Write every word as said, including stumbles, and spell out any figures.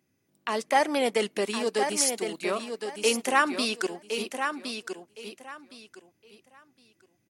Al termine del periodo termine di studio, del periodo di entrambi, studio i gruppi, entrambi i gruppi, entrambi i gruppi, entrambi i gruppi